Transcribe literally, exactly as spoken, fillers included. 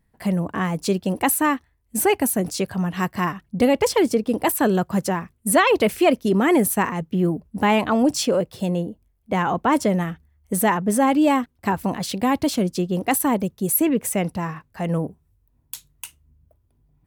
Kano a jirgin ƙasa zai kasance kamar haka. Daga tashar jirgin ƙasar Lokoja za a yi tafiyar kimanin sa'a biyu bayan an wuce Okene da Obajana za a bi Zaria kafin a shiga tashar jirgin ƙasa da ke Civic Center Kano.